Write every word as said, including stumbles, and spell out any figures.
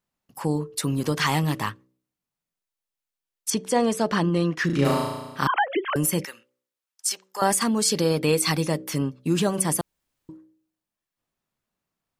고 종류도 다양하다. 직장에서 받는 급여, 세금, 집과 사무실의 내 자리 같은 유형 자산